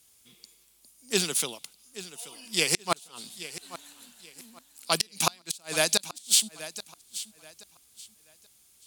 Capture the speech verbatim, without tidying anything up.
Isn't it, Philip? Isn't it, Philip? Yeah, he's my son. Yeah, he's my son. Yeah, he's my son. I didn't pay him to say that.